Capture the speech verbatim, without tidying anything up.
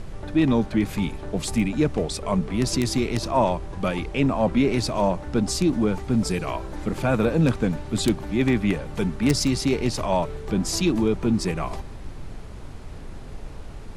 twee nul twee vier of stuur die e-pos aan b c c s a by n a b s a punt co punt z a. Vir verdere inligting besoek w w w punt b c c s a punt co punt z a.